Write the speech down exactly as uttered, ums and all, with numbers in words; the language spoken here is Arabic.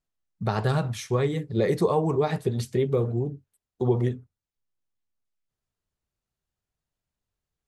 بعدها بشويه لقيته اول واحد في الستريم موجود. وما بي...